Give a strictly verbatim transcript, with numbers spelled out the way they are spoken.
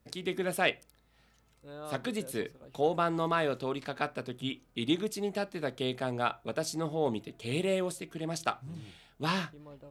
聞いてください。昨日交番の前を通りかかった時、入り口に立ってた警官が私の方を見て敬礼をしてくれました。うん、わあ、